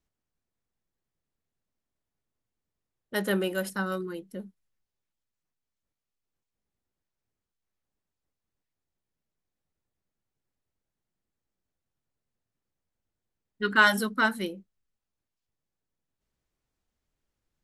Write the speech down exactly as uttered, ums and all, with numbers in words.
Eu também gostava muito. No caso, o pavê.